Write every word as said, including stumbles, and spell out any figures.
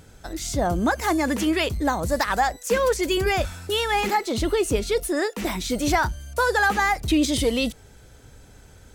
什么他娘的精锐，老子打的就是精锐！你以为他只是会写诗词？但实际上，报告老板，军事水利。